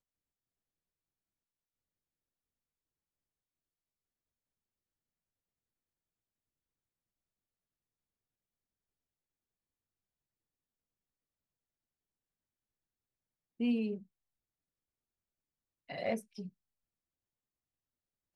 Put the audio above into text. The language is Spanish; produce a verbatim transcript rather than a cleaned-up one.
Sí, es que